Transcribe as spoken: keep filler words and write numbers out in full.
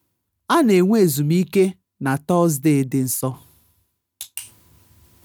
A na-enwe ezumike na Tọzdee dị nsọ.